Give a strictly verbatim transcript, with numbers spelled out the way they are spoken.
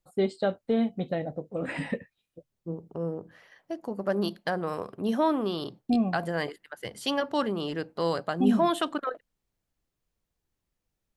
成しちゃってみたいなところで。うんうん、結構やっぱにあの日本に、うん、あ、じゃないです、すいません、シンガポールにいると、やっぱ日本食の